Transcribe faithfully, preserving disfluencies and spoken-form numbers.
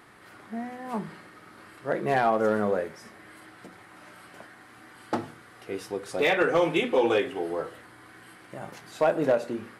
Well, right now there are no legs. Case looks like standard Home Depot legs will work. Yeah, slightly dusty.